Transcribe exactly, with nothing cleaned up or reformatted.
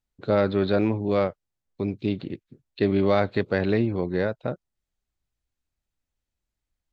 का जो जन्म हुआ कुंती की के विवाह के पहले ही हो गया था।